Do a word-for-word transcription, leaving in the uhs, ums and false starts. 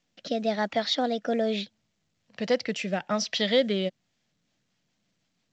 qu'il y ait des rappeurs sur l'écologie. Peut-être que tu vas inspirer des